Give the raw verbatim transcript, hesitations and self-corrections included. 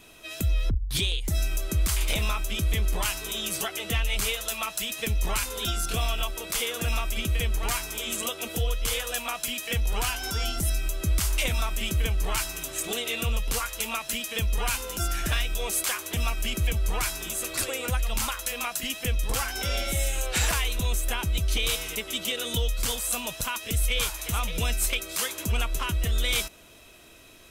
Yeah. And my beefin' broccolis, rapping down the hill, and my beefin' broccolis, gone off a pill, and my beefin' broccolis, looking for a deal, and my beefin' broccolis, and my beefin' broccolis, leaning on the block, and my beefin' broccolis, I ain't gonna stop in my beefin' broccolis, I'm clean like a mop in my beefin' broccolis. I ain't gonna stop the kid, if you get a little close, I'ma pop his head. I'm one take Drake when I pop the lid.